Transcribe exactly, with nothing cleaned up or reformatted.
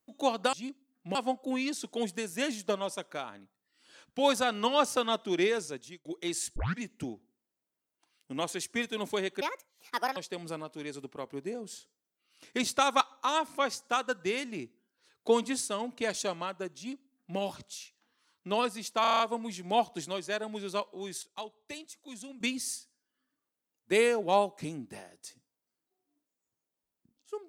concordavam com isso, com os desejos da nossa carne. Pois a nossa natureza, digo, espírito, o nosso espírito não foi recriado, agora nós temos a natureza do próprio Deus, estava afastada dele, condição que é chamada de morte. Nós estávamos mortos, nós éramos os, os autênticos zumbis. The Walking Dead. Zumbi.